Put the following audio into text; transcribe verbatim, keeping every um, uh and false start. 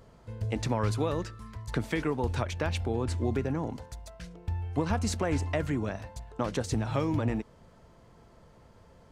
In tomorrow's world, configurable touch dashboards will be the norm. We'll have displays everywhere, not just in the home and in the